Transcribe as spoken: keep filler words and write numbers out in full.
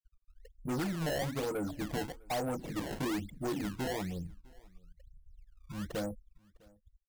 The reason why I'm doing it is because I want you to see what you're doing. Okay?